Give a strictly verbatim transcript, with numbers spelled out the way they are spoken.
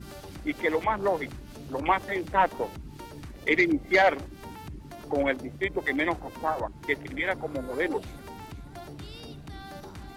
y que lo más lógico, lo más sensato era iniciar con el distrito que menos costaba, que sirviera como modelo.